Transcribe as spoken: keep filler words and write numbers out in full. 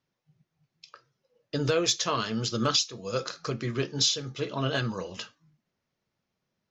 In those times the masterwork could be written simply on an emerald.